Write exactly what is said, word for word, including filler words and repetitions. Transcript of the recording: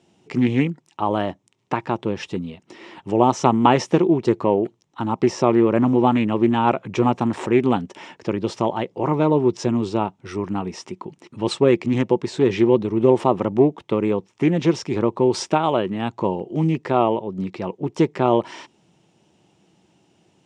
knihy, ale takáto ešte nie. Volá sa Majster útekov a napísal ju renomovaný novinár Jonathan Freedland, ktorý dostal aj Orwellovú cenu za žurnalistiku. Vo svojej knihe popisuje život Rudolfa Vrbu, ktorý od tínedžerských rokov stále nejako unikal, odnikiaľ utekal.